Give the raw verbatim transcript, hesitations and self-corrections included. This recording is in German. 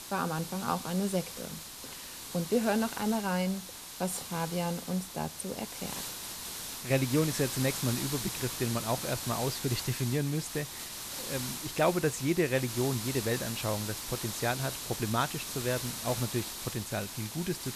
war am Anfang auch eine Sekte. Und wir hören noch einmal rein, was Fabian uns dazu erklärt. Religion ist ja zunächst mal ein Überbegriff, den man auch erstmal ausführlich definieren müsste. Ich glaube, dass jede Religion, jede Weltanschauung das Potenzial hat, problematisch zu werden, auch natürlich Potenzial, viel Gutes zu